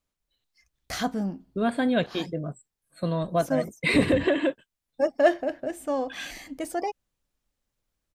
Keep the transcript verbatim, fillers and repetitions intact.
多分。噂には聞はい。いてます。その話題。そう。そう。で、それ